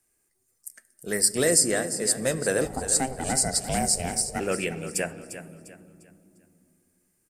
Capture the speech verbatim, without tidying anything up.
L'Església és membre del Consell de les Esglésies de l'Orient Mitjà.